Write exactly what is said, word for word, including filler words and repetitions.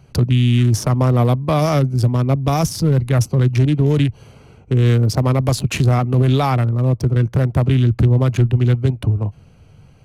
di Saman al-Abbas, Saman Abbas, ergastolo ai genitori. eh, Saman Abbas uccisa a Novellara nella notte tra il trenta aprile e il primo maggio del duemilaventuno.